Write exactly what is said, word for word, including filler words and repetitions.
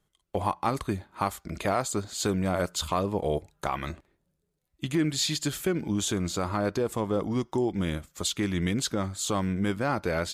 og har aldrig haft en kæreste, selvom jeg er tredive år gammel. Igennem de sidste fem udsendelser har jeg derfor været ude at gå med forskellige mennesker, som med hver deres